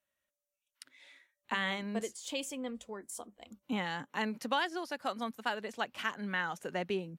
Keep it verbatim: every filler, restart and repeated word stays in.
And but it's chasing them towards something. Yeah. And Tobias also cottons on to the fact that it's like cat and mouse, that they're being